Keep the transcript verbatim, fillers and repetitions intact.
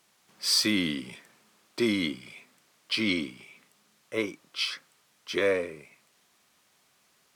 C, D, G, H, J.